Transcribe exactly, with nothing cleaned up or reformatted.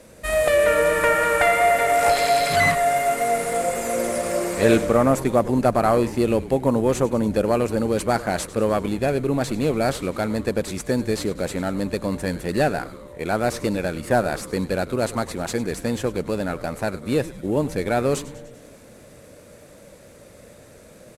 El pronóstico apunta para hoy cielo poco nuboso con intervalos de nubes bajas, probabilidad de brumas y nieblas localmente persistentes y ocasionalmente con cencellada, heladas generalizadas, temperaturas máximas en descenso que pueden alcanzar diez u once grados